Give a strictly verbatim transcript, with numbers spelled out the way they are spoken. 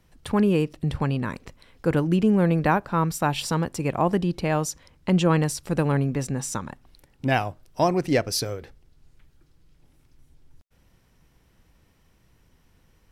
twenty-eighth, and twenty-ninth. Go to leadinglearning.com slash summit to get all the details and join us for the Learning Business Summit. Now, on with the episode.